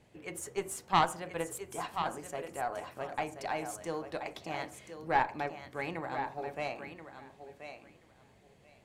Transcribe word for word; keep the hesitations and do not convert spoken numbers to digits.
It's it's positive, but it's, it's definitely psychedelic. Definitely like I, psychedelic. I still do, I can't wrap my brain around the whole thing.